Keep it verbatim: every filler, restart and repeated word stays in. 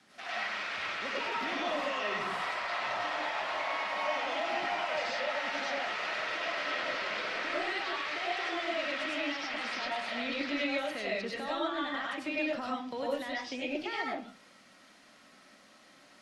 And you can do yours too. Just go on and activate dot com forward slash sing if you can.